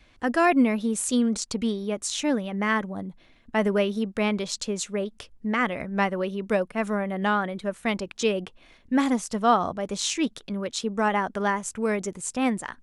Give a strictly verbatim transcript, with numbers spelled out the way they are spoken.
A gardener he seemed to be, yet surely a mad one, by the way he brandished his rake, madder by the way he broke ever and anon into a frantic jig, maddest of all by the shriek in which he brought out the last words of the stanza.